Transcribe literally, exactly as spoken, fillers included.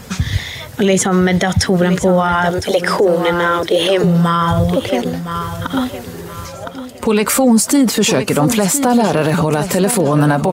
Och liksom med datoren på lektionerna och det är hemma och hemma. Ja. På lektionstid försöker de flesta lärare hålla telefonerna borta.